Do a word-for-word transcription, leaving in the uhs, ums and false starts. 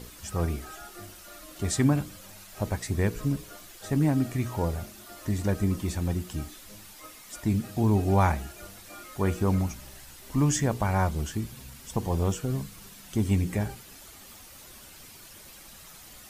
ιστορίες. Και σήμερα θα ταξιδέψουμε σε μια μικρή χώρα της Λατινικής Αμερικής, στην Ουρουγουάη, που έχει όμως πλούσια παράδοση στο ποδόσφαιρο και γενικά